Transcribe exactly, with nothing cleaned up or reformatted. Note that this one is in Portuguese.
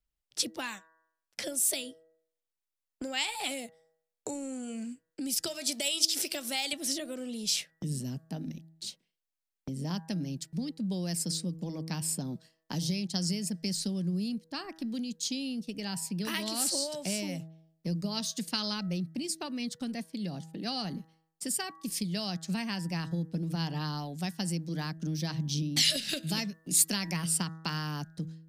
Tipo, ah, cansei. Não é um, uma escova de dente que fica velha e você jogou no lixo. Exatamente. Exatamente. Muito boa essa sua colocação. A gente, às vezes, a pessoa no ímpeto, ah, que bonitinho, que gracinha. Eu ah, gosto, que fofo. É, eu gosto de falar bem, principalmente quando é filhote. Falei, olha, você sabe que filhote vai rasgar a roupa no varal, vai fazer buraco no jardim, vai estragar sapato,